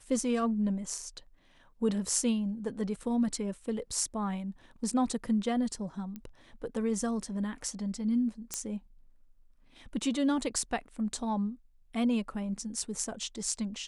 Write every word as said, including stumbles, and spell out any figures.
physiognomist would have seen that the deformity of Philip's spine was not a congenital hump, but the result of an accident in infancy. But you do not expect from Tom any acquaintance with such distinctions.